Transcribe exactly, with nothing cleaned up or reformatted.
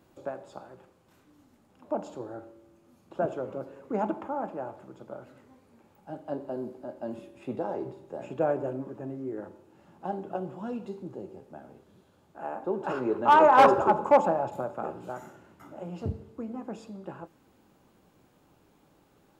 bedside. Much to her pleasure. We had a party afterwards about it. And, and, and, and she died then? She died then within a year. And, and why didn't they get married? Uh, Don't tell me it never I asked, Of course I asked my father that. He said, we never seemed to have